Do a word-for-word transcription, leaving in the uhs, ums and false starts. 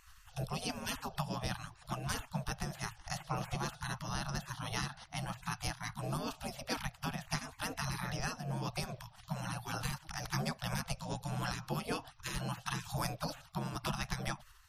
Incluye más autogobierno, con más competencias exclusivas para poder desarrollar en nuestra tierra, con nuevos principios rectores que hagan frente a la realidad del nuevo tiempo, como la igualdad, el cambio climático o como el apoyo a nuestra juventud como motor de cambio.